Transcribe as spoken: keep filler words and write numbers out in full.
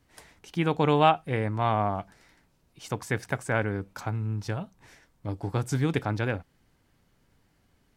聞きどころは、えー、まあ一癖二癖ある患者、まあ、ごがつ病って患者だよ。